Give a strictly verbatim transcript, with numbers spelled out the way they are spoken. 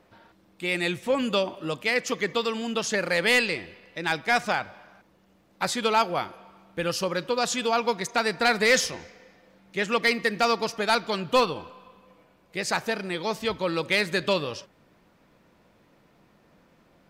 que en el fondo lo que ha hecho que todo el mundo se rebele en Alcázar ha sido el agua, pero sobre todo ha sido algo que está detrás de eso, que es lo que ha intentado Cospedal con todo, que es hacer negocio con lo que es de todos.